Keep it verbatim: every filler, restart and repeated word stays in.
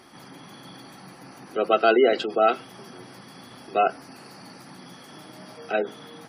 Berapa kali I jumpa Mbak I